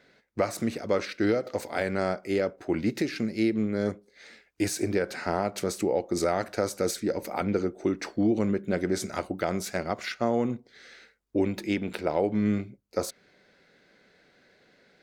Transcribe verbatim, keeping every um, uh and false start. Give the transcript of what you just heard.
Was mich aber stört auf einer eher politischen Ebene, ist in der Tat, was du auch gesagt hast, dass wir auf andere Kulturen mit einer gewissen Arroganz herabschauen und eben glauben, dass